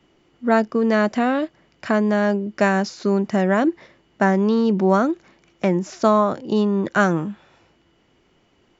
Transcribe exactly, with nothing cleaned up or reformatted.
Ragunathar Kanagasuntheram Bani Buang and Saw Ean Ang